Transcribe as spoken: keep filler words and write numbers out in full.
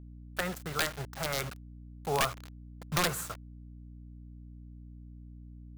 fancy Latin tag for bless them.